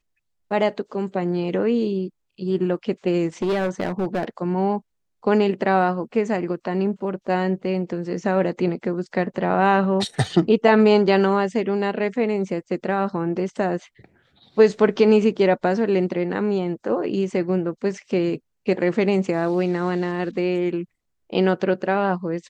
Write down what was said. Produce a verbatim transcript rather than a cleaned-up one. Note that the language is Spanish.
para tu compañero y, y lo que te decía, o sea, jugar como con el trabajo, que es algo tan importante, entonces ahora tiene que buscar trabajo y también ya no va a ser una referencia a este trabajo donde estás, pues porque ni siquiera pasó el entrenamiento y segundo, pues qué, qué referencia buena van a dar de él en otro trabajo